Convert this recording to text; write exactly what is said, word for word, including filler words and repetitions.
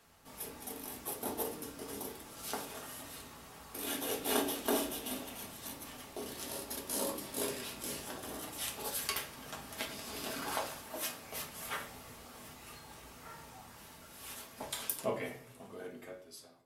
Okay, I'll go ahead and cut this out.